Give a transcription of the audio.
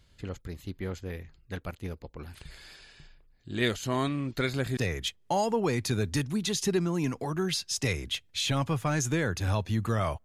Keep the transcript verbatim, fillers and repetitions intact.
y los principios de, del Partido Popular. Leo, son tres legisladores. Stage, all the way to the did we just hit a million orders stage. Shopify's there to help you grow.